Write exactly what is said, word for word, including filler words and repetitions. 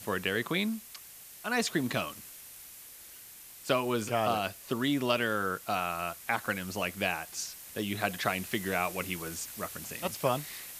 for a Dairy Queen, an ice cream cone. So it was uh, it. three-letter uh, acronyms like that that you had to try and figure out what he was referencing. That's fun.